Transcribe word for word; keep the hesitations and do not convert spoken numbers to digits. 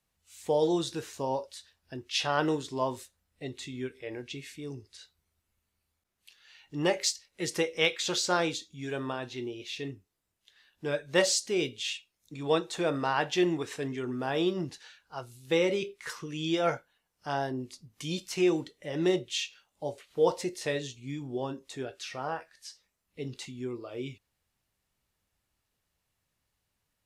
follows the thought and channels love into your energy field. Next is to exercise your imagination. Now at this stage, you want to imagine within your mind a very clear and detailed image of what it is you want to attract into your life.